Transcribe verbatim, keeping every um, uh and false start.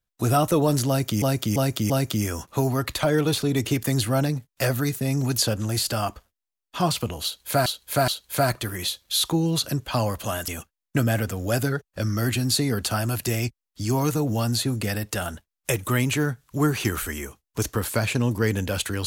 Without the ones like you, like you, like you, like you, who work tirelessly to keep things running, everything would suddenly stop. Hospitals, fast, fast factories, schools, and power plants. You, no matter the weather, emergency, or time of day, you're the ones who get it done. At Grainger, we're here for you with professional-grade industrial